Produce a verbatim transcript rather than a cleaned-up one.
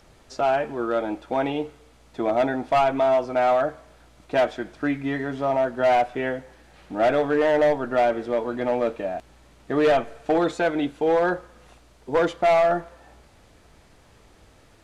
Side, we're running twenty to one hundred five miles an hour. We've captured three gears on our graph here. And right over here in overdrive is what we're going to look at. Here we have four seventy-four horsepower